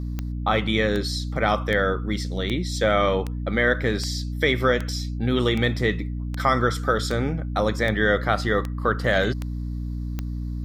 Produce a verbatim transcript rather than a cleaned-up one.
ideas put out there recently. So America's favorite newly minted congressperson, Alexandria Ocasio-Cortez,